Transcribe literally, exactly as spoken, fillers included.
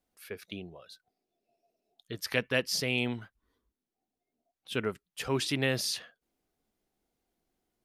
fifteen was. It's got that same sort of toastiness,